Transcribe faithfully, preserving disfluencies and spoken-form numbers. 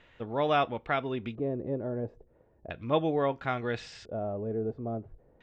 The rollout will probably begin in earnest at Mobile World Congress uh, later this month.